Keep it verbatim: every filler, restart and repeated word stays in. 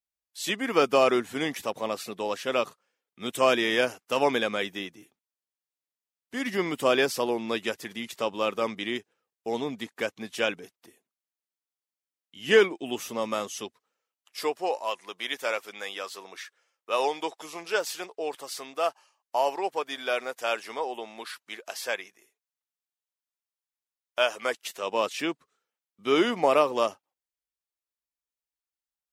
Sibir və Darülfünün kitabxanasını dolaşaraq mütaliəyə davam eləməkdə idi. Bir gün mütaliə salonuna gətirdiyi kitablardan biri onun diqqətini cəlb etdi. Yel ulusuna mənsub Çopo adlı biri tərəfindən yazılmış və on doqquzuncu əsrin ortasında Avropa dillərinə tərcümə olunmuş bir əsər idi. Əhməd kitabı açıb, böyük maraqla